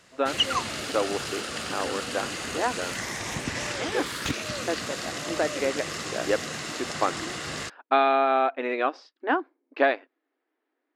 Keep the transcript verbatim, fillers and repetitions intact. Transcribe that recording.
done, so we'll see how it works out. Yeah. So, yeah. That's good. I'm glad you guys got to do that. Yep. Super fun. Uh, anything else? No. Okay.